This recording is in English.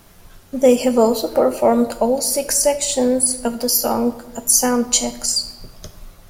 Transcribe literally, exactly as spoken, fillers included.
They have also performed all six sections of the song at sound checks.